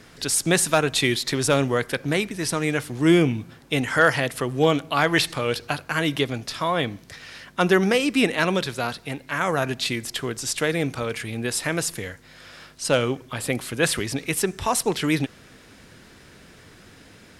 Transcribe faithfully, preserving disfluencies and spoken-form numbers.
dismissive attitude to his own work that maybe there's only enough room in her head for one Irish poet at any given time. And there may be an element of that in our attitudes towards Australian poetry in this hemisphere. So I think for this reason, it's impossible to reason